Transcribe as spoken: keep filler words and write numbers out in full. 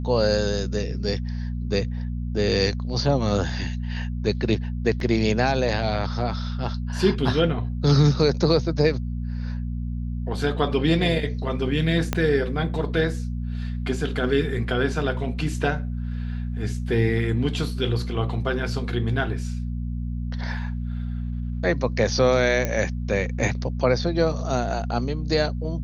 de, de, de, de, de ¿cómo se llama? De, de, de criminales a, a, a, sí, pues bueno. Todo este tema. O sea, cuando viene, cuando viene este Hernán Cortés, que es el que encabeza la conquista, este, muchos de los que lo acompañan son criminales. Sí, porque eso es, este, es por eso yo, a, a mí un día, un